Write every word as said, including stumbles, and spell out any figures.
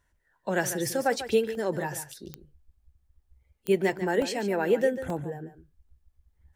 oraz rysować piękne obrazki. Jednak Marysia miała jeden problem.